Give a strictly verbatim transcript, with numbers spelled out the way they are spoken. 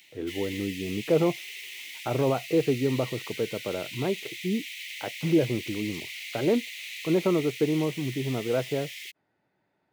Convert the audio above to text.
el buen Luigi en mi caso, arroba F-escopeta para Mike, y aquí las incluimos, ¿sale? Con eso nos despedimos, muchísimas gracias.